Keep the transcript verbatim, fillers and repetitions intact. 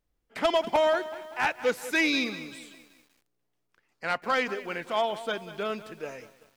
come apart at the seams. And I pray that when it's all said and done today,